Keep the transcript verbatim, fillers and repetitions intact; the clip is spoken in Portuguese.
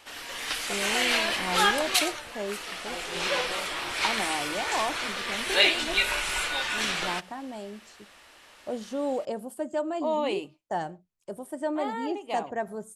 Aí é perfeito, perfeito. Ah, não, aí é ótimo. Exatamente. Ô, Ju, eu vou fazer uma Oi. lista. Eu vou fazer uma ah, lista para você.